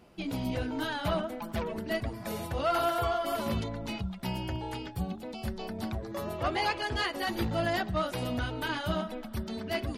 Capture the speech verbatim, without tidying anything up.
Omega kangata mikolo ya poso mama o bleku